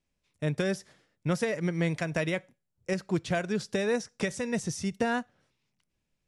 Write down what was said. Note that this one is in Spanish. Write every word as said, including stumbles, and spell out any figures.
Entonces, no sé, me, me encantaría escuchar de ustedes qué se necesita